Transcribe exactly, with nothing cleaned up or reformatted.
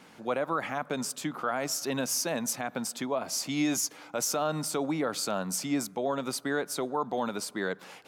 Whatever happens to Christ, in a sense, happens to us. He is a son, so we are sons. He is born of the Spirit, so we're born of the Spirit.